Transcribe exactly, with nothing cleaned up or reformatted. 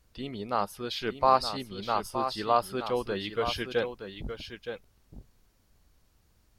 迪米纳斯是巴西米纳斯吉拉斯州的一个市镇。